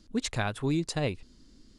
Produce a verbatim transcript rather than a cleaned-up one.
Which cards will you take?